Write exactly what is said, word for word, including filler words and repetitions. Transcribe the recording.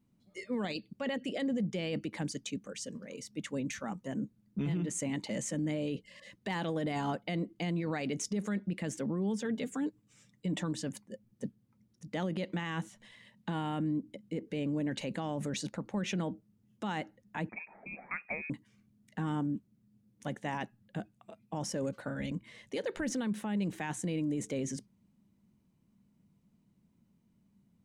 Right. But at the end of the day, it becomes a two-person race between Trump and, mm-hmm. and DeSantis, and they battle it out. And and you're right. It's different because the rules are different in terms of the, the, the delegate math, um, it being winner take all versus proportional. But I um, like that uh, also occurring. The other person I'm finding fascinating these days is